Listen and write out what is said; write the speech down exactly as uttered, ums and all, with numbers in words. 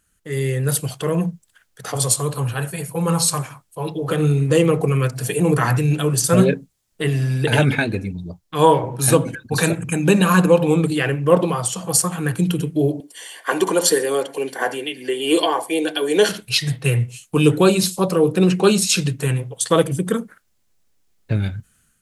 إيه، ناس محترمه، بتحافظ على صلاتها ومش عارف ايه، فهم ناس صالحه، فهم وكان دايما كنا متفقين ومتعهدين من اول السنه. هي ال اهم ال حاجه دي والله. اه اهم بالظبط، حاجه وكان الصحبه. كان بينا عهد برضه مهم يعني برضه مع الصحبه الصالحه، انك انتوا تبقوا عندكم نفس الاهتمامات، تكونوا متعادين، اللي يقع فينا او ينخ يشد التاني، واللي كويس فتره والتاني مش كويس يشد التاني. واصله لك الفكره؟ تمام.